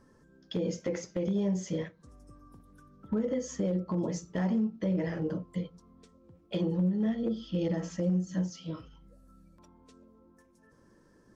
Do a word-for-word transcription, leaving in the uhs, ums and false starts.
que esta experiencia puede ser como estar integrándote en una ligera sensación.